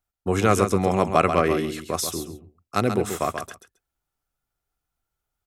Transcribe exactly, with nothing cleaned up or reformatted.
Možná za to mohla barva jejich vlasů, anebo fakt,